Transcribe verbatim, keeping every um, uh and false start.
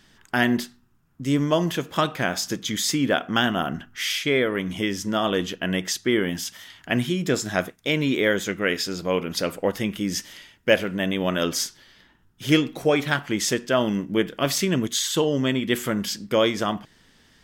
And the amount of podcasts that you see that man on sharing his knowledge and experience, and he doesn't have any airs or graces about himself or think he's better than anyone else. He'll quite happily sit down with, I've seen him with so many different guys on,